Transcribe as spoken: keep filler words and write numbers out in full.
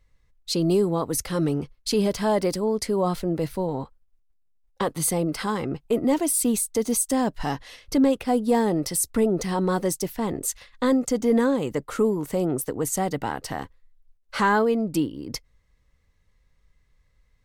She knew what was coming. She had heard it all too often before. At the same time, it never ceased to disturb her, to make her yearn to spring to her mother's defence and to deny the cruel things that were said about her. How indeed?